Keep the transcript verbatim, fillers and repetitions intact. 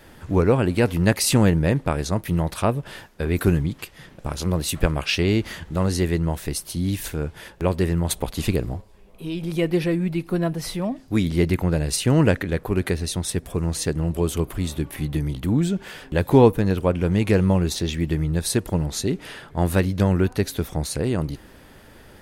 ou alors à l'égard d'une action elle-même, par exemple une entrave euh, économique, par exemple dans les supermarchés, dans les événements festifs, euh, lors d'événements sportifs également. Et il y a déjà eu des condamnations ? Oui, il y a des condamnations. La, la Cour de cassation s'est prononcée à de nombreuses reprises depuis deux mille douze. La Cour européenne des droits de l'homme également, le seize juillet deux mille neuf, s'est prononcée en validant le texte français et en disant